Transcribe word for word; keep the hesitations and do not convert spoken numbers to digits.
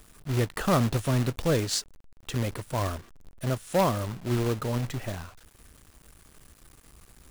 We had come to find a place to make a farm, and a farm we were going to have.